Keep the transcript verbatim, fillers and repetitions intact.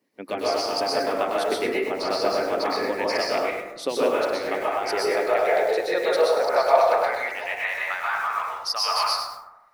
kanssa sen takaisin kanssa takaisin koneesta sovellusta sieltä. Sitten jotain kahtakymmentä enemmän saa.